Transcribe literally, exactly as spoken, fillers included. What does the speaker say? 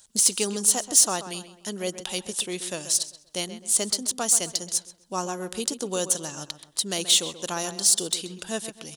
Mister Gilman sat beside me and read the paper through first, then sentence by sentence, while I repeated the words aloud to make sure that I understood him perfectly.